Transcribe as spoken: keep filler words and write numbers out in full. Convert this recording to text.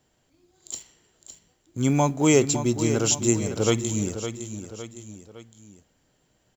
не могу я тебе день рождения дорогие